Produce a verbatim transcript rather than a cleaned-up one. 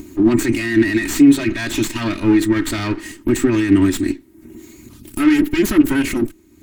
once again, and it seems like that's just how it always works out, which really annoys me. I mean, it's based on factual